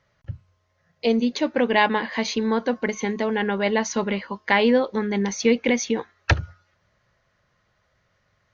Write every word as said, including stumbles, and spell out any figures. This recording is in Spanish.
En dicho programa, Hashimoto presenta una novela sobre Hokkaido, donde nació y creció.